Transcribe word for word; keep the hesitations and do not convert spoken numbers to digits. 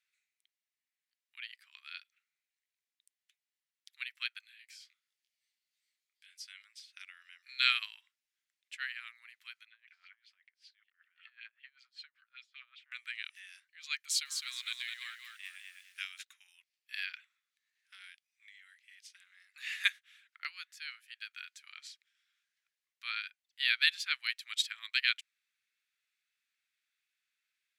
what do you call that? When he played the Knicks. Ben Simmons? I don't remember. No. Trae Young when he played the Knicks. I thought he was like a super. Yeah, he was a super. That's what I was trying to think of. Yeah. He was like the super villain in New York. Yeah, yeah. That was cool. Yeah. Uh, New York hates that, man. I would too if he did that to us. But, yeah, they just have way too much talent. They got